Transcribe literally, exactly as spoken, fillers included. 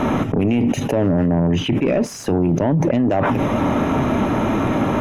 we need to turn on our G P S so we don't end up